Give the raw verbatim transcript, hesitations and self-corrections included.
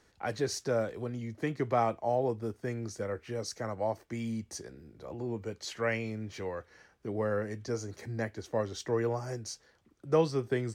I just, uh, when you think about all of the things that are just kind of offbeat and a little bit strange, or where it doesn't connect as far as the storylines, those are the things